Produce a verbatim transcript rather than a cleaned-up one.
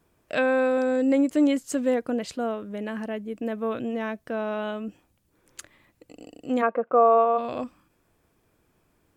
Uh, není to nic, co by jako nešlo vynahradit nebo nějak, uh, nějak jako